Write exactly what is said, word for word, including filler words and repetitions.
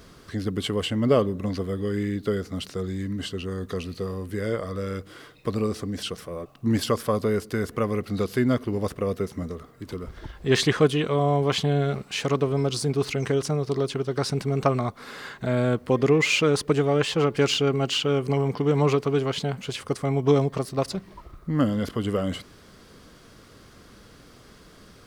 i zdobycie właśnie medalu brązowego i to jest nasz cel i myślę, że każdy to wie, ale po drodze są mistrzostwa. Mistrzostwa to jest, to jest sprawa reprezentacyjna, klubowa sprawa to jest medal i tyle. Jeśli chodzi o właśnie środowy mecz z Industrią Kielce, no to dla Ciebie taka sentymentalna podróż. Spodziewałeś się, że pierwszy mecz w nowym klubie może to być właśnie przeciwko Twojemu byłemu pracodawcy? Nie, nie spodziewałem się.